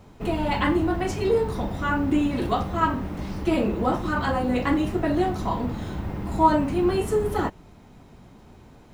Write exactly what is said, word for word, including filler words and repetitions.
แกอันนี้มันไม่ใช่เรื่องของความดีหรือว่าความเก่งหรือว่าความอะไรเลยอันนี้คือเป็นเรื่องของคนที่ไม่ซื่อสัตย์